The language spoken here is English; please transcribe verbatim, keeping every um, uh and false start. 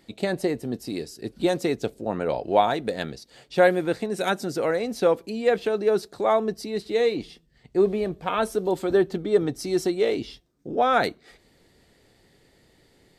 You can't say it's a mitzias. You can't say it's a form at all. Why? Be'emes. It would be impossible for there to be a mitzias a yesh. Why?